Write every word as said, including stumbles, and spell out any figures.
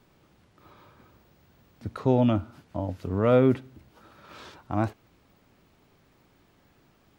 the corner of the road, and I